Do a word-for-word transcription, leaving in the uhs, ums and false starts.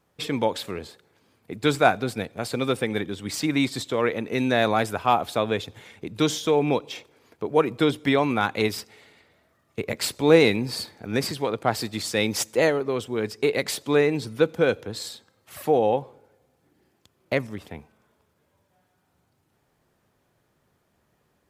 box for us. It does that, doesn't it? That's another thing that it does. We see the Easter story, and in there lies the heart of salvation. It does so much, but what it does beyond that is it explains, and this is what the passage is saying, stare at those words, it explains the purpose for everything.